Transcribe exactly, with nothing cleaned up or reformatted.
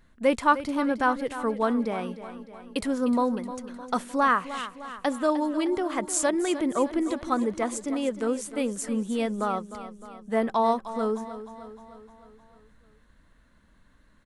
They talked to him about it for one day. It was a moment, a flash, as though a window had suddenly been opened upon the destiny of those things whom he had loved. Then all closed.